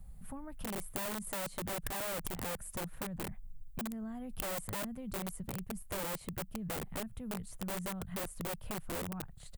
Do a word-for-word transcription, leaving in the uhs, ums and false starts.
former case, the essay should be priority hacked still further. In the latter case, another dose of A P I study should be given, after which the result has to be carefully watched.